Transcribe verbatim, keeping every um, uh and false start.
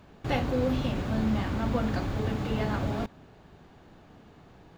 แต่กูเห็นมึงเนี่ยมาบ่นกับกูเป็นปีแล้วโอ๊ต